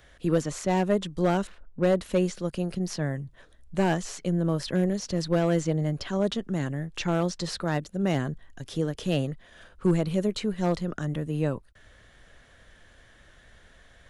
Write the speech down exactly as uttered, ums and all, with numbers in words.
He was a savage, bluff, red-faced-looking concern. Thus, in the most earnest as well as in an intelligent manner, Charles described the man, Aquila Cain, who had hitherto held him under the yoke.